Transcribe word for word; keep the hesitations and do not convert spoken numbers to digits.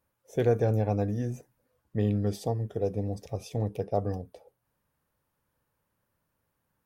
C'est la dernière analyse, mais il me semble que la démonstration est accablante.